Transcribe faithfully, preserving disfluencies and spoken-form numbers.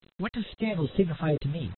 What does scandal signify to me?